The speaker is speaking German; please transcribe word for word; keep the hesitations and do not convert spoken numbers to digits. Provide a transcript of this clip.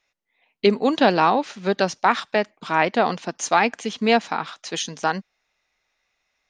Im Unterlauf wird das Bachbett breiter und verzweigt sich mehrfach zwischen Sand